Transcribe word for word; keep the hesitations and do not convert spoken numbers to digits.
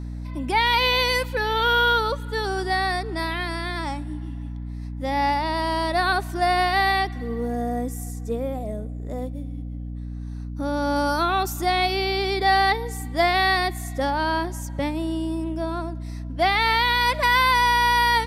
gave proof through the night that our flag was still there. Oh, say does that star-spangled banner